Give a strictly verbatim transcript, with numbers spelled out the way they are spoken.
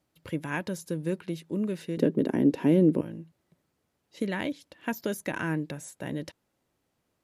Privateste wirklich ungefiltert mit allen teilen wollen. Vielleicht hast du es geahnt, dass deine